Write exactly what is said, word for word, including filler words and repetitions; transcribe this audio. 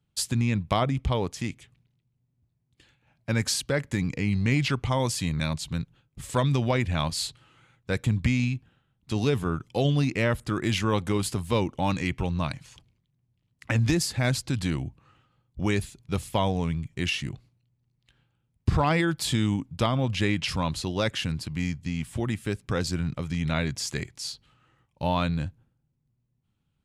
Stinian body politique, and expecting a major policy announcement from the White House that can be delivered only after Israel goes to vote on April ninth. And this has to do with the following issue. Prior to Donald J. Trump's election to be the forty-fifth president of the United States on